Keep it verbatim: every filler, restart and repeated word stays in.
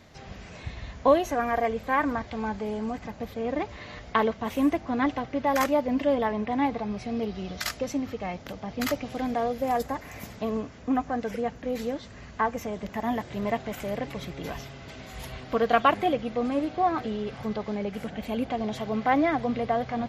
Hoy se van a realizar más tomas de muestras P C R a los pacientes con alta hospitalaria dentro de la ventana de transmisión del virus. ¿Qué significa esto? Pacientes que fueron dados de alta en unos cuantos días previos a que se detectaran las primeras P C R positivas. Por otra parte, el equipo médico y junto con el equipo especialista que nos acompaña ha completado esta